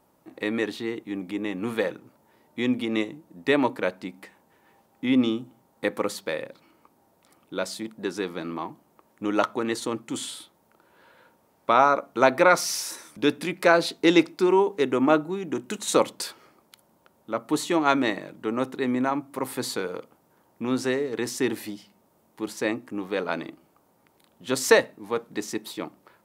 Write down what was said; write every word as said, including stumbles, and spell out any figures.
émerger une Guinée nouvelle, une Guinée démocratique, unie et prospère. La suite des événements, nous la connaissons tous. Par la grâce de trucages électoraux et de magouilles de toutes sortes, la potion amère de notre éminent professeur nous est resservie pour cinq nouvelles années. Je sais votre déception